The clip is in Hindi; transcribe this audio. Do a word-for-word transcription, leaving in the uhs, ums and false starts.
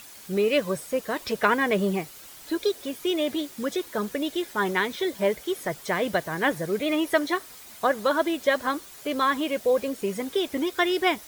मेरे गुस्से का ठिकाना नहीं है, क्योंकि किसी ने भी मुझे कंपनी की फाइनेंशियल हेल्थ की सच्चाई बताना जरूरी नहीं समझा, और वह भी जब हम तिमाही रिपोर्टिंग सीजन के इतने करीब हैं।